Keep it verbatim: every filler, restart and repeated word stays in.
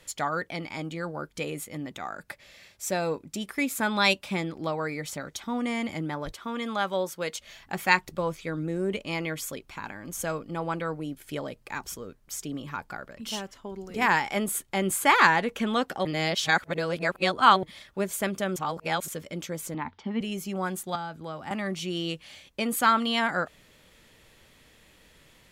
start and end your work days in the dark. So decreased sunlight can lower your serotonin and melatonin levels, which affect both your mood and your sleep patterns. So no wonder we feel like absolute steamy hot garbage. Yeah, totally. Yeah, and and SAD can look with symptoms of interest in activities you once loved, low energy, insomnia, or